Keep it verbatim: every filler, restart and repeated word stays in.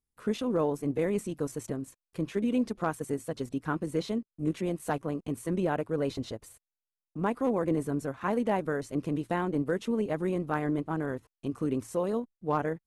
crucial roles in various ecosystems, contributing to processes such as decomposition, nutrient cycling, and symbiotic relationships. Microorganisms are highly diverse and can be found in virtually every environment on Earth, including soil, water,